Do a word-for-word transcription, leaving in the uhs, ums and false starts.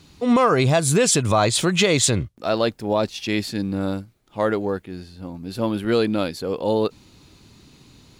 Murray has this advice for Jason. I like to watch Jason uh, hard at work at his home. His home is really nice. So all